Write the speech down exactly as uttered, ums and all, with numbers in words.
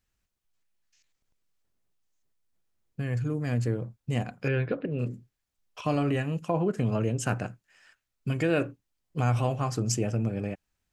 เออถ้าลูกแมวเจอเนี่ยเออก็เป็นพอเราเลี้ยงพอพูดถึงเราเลี้ยงสัตว์อ่ะมันก็จะมาพร้อมความสูญเสียเสมอเลยอะ